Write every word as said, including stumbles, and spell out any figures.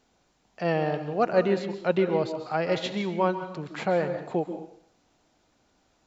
And what I did, I did was I actually want to try and cope